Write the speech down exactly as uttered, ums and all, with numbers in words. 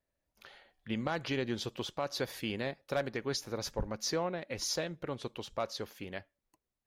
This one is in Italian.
L'immagine di un sottospazio affine, tramite questa trasformazione, è sempre un sottospazio affine.